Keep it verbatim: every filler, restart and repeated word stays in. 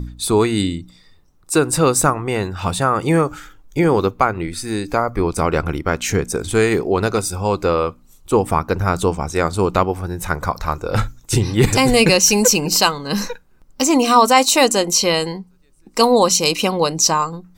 所以政策上面好像因为因为我的伴侣是大概比我早两个礼拜确诊，所以我那个时候的做法跟他的做法是一样，所以我大部分是参考他的经验。在那个心情上呢，而且你还有在确诊前跟我写一篇文章，